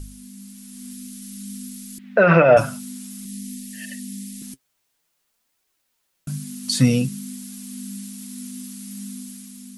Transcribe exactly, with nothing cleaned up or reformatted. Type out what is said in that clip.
Aham. Sim.